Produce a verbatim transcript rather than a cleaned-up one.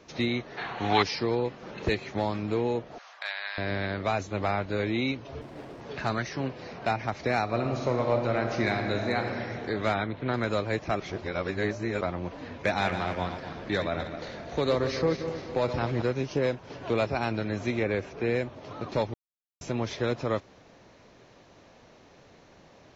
وشو، تکواندو، وزنه برداری، همشون در هفته اول مسابقات دارن تیراندازی و میتونن مدال های طلا های زیاد برامون به ارمغان بیاورن. خدا رو شکر با تمهیداتی که دولت اندونزی گرفته تا مشکل ترافیک